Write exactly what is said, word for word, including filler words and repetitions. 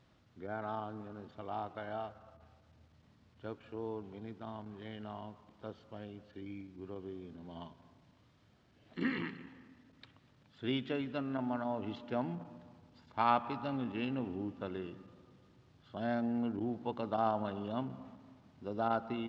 ज्ञानांजन शलाकया चक्षुर्मिलितं येन तस्मै श्री गुरवे नमः। श्री चैतन्य मनोभीष्टं स्थापितं येन भूतले स्वयं रूपकदा मह्यं ददाति